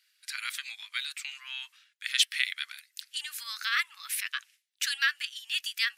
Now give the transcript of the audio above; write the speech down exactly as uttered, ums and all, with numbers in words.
طرف مقابلتون رو بهش پی ببرید. اینو واقعا موافقم، چون من به اینه دیدم